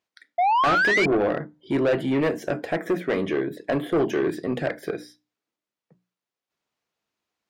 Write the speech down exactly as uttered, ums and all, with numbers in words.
After the war, he led units of Texas Rangers and soldiers in Texas.